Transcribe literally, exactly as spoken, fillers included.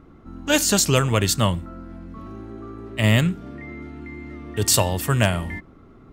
Let's just learn what is known. And that's all for now.